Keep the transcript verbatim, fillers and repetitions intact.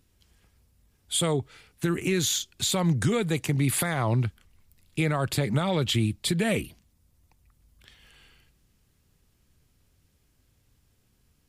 So there is some good that can be found in our technology today.